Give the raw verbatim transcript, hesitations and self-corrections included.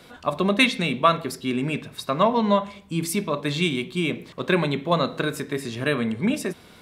Автоматичний банківський ліміт встановлено, і всі платежі, які отримані понад тридцять тисяч гривень в місяць,